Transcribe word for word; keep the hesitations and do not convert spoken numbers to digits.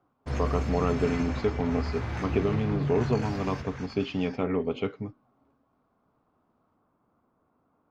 Fakat morallerinin yüksek olması, Makedonya'nın zor zamanları atlatması için yeterli olacak mı?